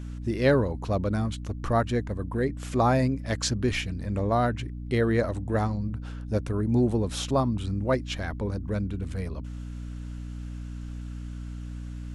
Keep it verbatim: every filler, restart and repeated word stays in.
The Aero Club announced the project of a great flying exhibition in a large area of ground that the removal of slums in Whitechapel had rendered available.